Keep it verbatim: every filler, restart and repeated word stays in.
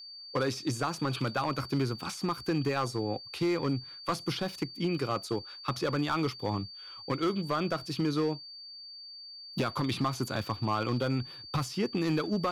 Oder ich, ich saß manchmal da und dachte mir so, was macht denn der so? Okay, und was beschäftigt ihn gerade so? Hab sie aber nie angesprochen. Und irgendwann dachte ich mir so, ja komm, ich mach's jetzt einfach mal. Und dann passierten in der U-Bahn